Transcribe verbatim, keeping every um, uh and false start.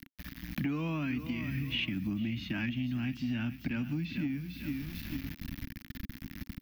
Brother, chegou mensagem no WhatsApp pra você.